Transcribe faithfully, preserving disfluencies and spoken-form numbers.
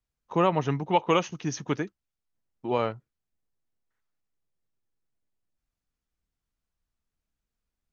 Kola, moi j'aime beaucoup Barcola, je trouve qu'il est sous-coté. Ouais.